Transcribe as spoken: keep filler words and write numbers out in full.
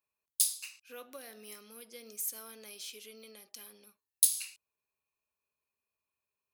Robo ya mia moja ni sawa na ishirini na tano.